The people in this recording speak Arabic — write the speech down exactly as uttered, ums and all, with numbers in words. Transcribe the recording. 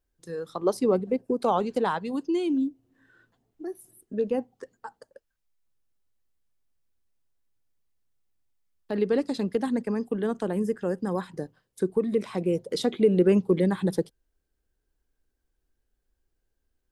تخلصي واجبك وتقعدي تلعبي وتنامي. بس بجد. خلي بالك عشان كده احنا كمان كلنا طالعين ذكرياتنا واحدة في كل الحاجات، شكل اللبان كلنا احنا فاكرين.